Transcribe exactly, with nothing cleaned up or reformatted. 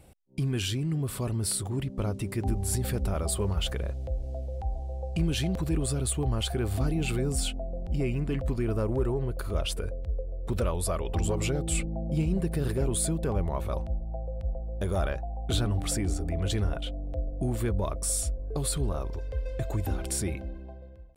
Imagine uma forma segura e prática de desinfetar a sua máscara. Imagine poder usar a sua máscara várias vezes e ainda lhe poder dar o aroma que gosta. Poderá usar outros objetos e ainda carregar o seu telemóvel. Agora, já não precisa de imaginar. U V Box, ao seu lado, a cuidar de si.